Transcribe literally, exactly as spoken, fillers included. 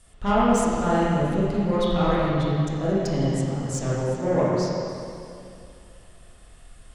Power was supplied from a fifty horsepower engine to other tenants on the several floors.